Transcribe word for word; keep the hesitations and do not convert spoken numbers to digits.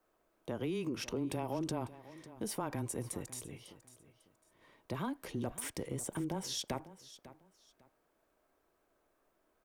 Der Regen strömte herunter, es war ganz entsetzlich. Da klopfte es an das Stadt